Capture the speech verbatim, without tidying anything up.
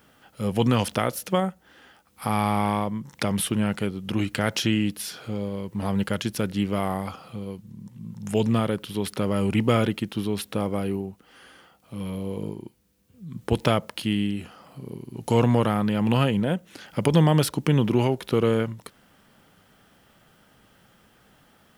vodného vtáctva a tam sú nejaké druhy kačíc, hlavne kačica divá, vodnáre tu zostávajú, rybáriky tu zostávajú, potápky, kormorány a mnohé iné. A potom máme skupinu druhov, ktoré